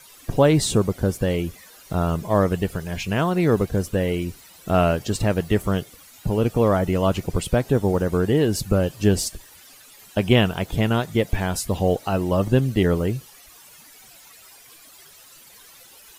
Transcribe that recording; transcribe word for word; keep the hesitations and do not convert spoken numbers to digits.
place, or because they um, are of a different nationality, or because they uh, just have a different political or ideological perspective, or whatever it is. But just, again, I cannot get past the whole, I love them dearly.